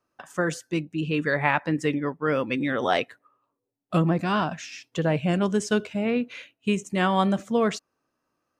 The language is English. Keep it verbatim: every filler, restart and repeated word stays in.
first big behavior happens in your room and you're like, oh my gosh, did I handle this okay? He's now on the floor.